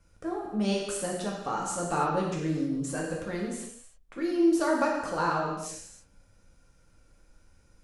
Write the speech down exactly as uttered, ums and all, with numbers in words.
"Don't make such a fuss about a dream," said the prince. "Dreams are but clouds."